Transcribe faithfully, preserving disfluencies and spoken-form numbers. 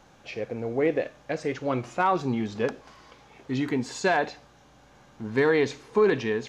chip, and the way that S H one thousand used it is you can set various footages